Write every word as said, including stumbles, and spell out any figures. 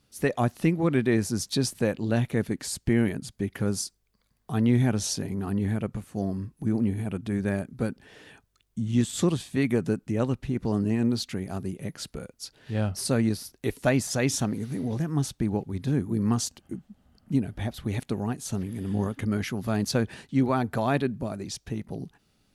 So I think what it is is just that lack of experience, because I knew how to sing, I knew how to perform, we all knew how to do that, but you sort of figure that the other people in the industry are the experts. Yeah. So you, if they say something, you think, well, that must be what we do. We must, you know, perhaps we have to write something in a more commercial vein. So you are guided by these people.